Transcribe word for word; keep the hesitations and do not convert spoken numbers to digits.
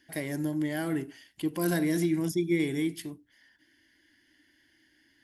caída no me abre. ¿Qué pasaría si uno sigue derecho?